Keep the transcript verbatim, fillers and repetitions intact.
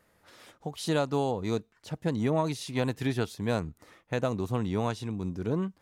혹시라도 이거 차편 이용하기 전에 들으셨으면 해당 노선을 이용하시는 분들은